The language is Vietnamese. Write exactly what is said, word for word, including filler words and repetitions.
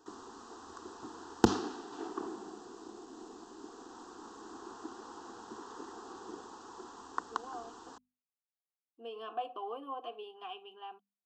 Mình bay tối thôi, tại vì ngày mình làm